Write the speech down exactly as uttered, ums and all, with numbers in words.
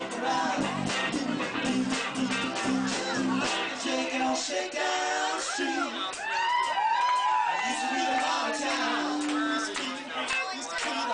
Shake out, shake out, street. I used to be the